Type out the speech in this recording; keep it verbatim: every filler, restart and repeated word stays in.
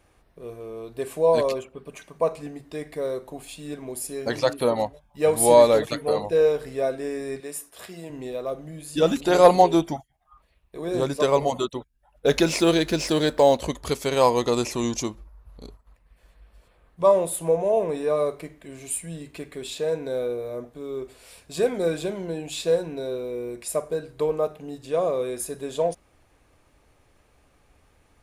Euh, des fois, Ok. euh, je peux, pas- tu peux pas te limiter qu'à- qu'aux films, aux séries. Exactement. Il y a aussi les Voilà, exactement. documentaires, il y a les, les streams, il y a la Il y a musique, il y a littéralement de les... tout. Oui, Il y a littéralement exactement. de tout. Et quel serait, quel serait ton truc préféré à regarder sur YouTube? Bah, en ce moment, il y a quelques, je suis quelques chaînes euh, un peu. J'aime, j'aime une chaîne euh, qui s'appelle Donut Media et c'est des gens